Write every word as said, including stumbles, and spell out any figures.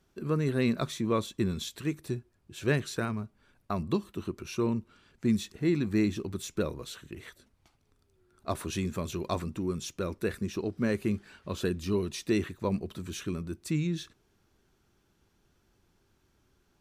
wanneer hij in actie was in een strikte, zwijgzame, aandochtige persoon, wiens hele wezen op het spel was gericht. Afgezien van zo af en toe een speltechnische opmerking als hij George tegenkwam op de verschillende tees,